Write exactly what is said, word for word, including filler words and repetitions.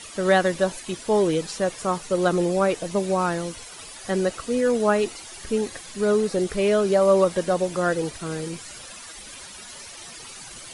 The rather dusky foliage sets off the lemon white of the wild, and the clear white, pink, rose, and pale yellow of the double guarding pines.